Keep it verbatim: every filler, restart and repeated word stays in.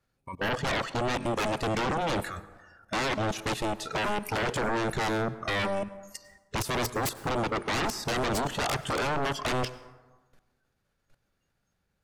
Man braucht ja auch jemanden, der mit dem Geld umgehen kann. Ja, und entsprechend ähm, Leute holen kann. Ähm, das war das große Problem mit eins. Ja, man sucht ja aktuell noch einen